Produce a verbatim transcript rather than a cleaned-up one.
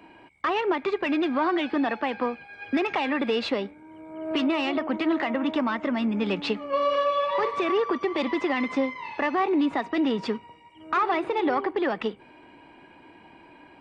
അയാൾ മറ്റൊരു പെണ്ണിനെ വിവാഹം കഴിക്കുമെന്ന് ഉറപ്പായപ്പോ നിനക്ക് അയാളോട് ദേഷ്യമായി. പിന്നെ അയാളുടെ കുറ്റങ്ങൾ കണ്ടുപിടിക്കാൻ മാത്രമായി നിന്റെ ലക്ഷ്യം. ഒരു ചെറിയ കുറ്റം പെരുപ്പിച്ച് കാണിച്ച് പ്രഭാരനെ നീ സസ്പെൻഡ് ചെയ്യിച്ചു. ആ വയസ്സിനെ ലോക്കപ്പിലും ആക്കി.